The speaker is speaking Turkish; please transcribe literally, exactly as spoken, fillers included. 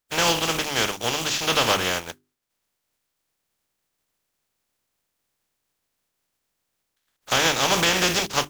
Ne olduğunu bilmiyorum. Onun dışında da var yani. Aynen ama benim dediğim tat,